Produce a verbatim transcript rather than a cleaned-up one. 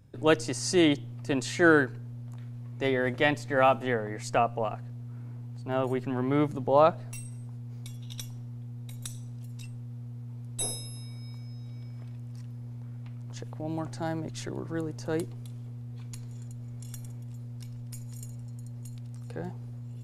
It lets you see to ensure that you're against your op zero, your stop block. So now we can remove the block. Check one more time, make sure we're really tight. Okay.